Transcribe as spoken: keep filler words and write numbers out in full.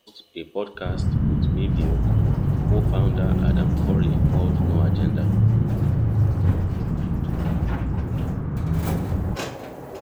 a podcast with me, Vio, co-founder Adam Corey called No Agenda.